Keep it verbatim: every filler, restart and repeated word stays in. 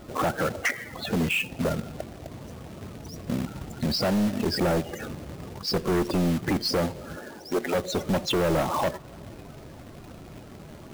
cracker. It's finished, done. And some is like separating pizza with lots of mozzarella, hot